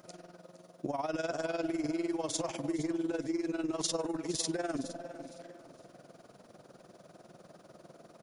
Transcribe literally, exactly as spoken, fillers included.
وعلى آله وصحبه الذين نصروا الإسلام.